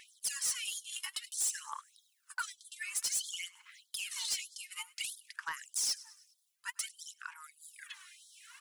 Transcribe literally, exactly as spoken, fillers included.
就是一个追求。When he raised his head, Gift shaking an indignant glance. But didn't he utter a weird